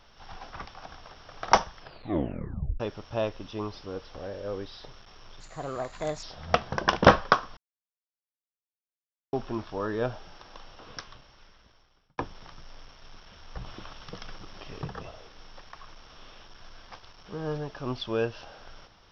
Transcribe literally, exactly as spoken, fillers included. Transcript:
type of packaging, so that's why I always just cut them like this. Open for you. Okay. And it comes with